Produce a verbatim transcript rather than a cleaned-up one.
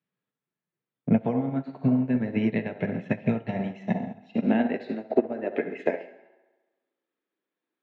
La forma más común de medir el aprendizaje organizacional es una curva de aprendizaje.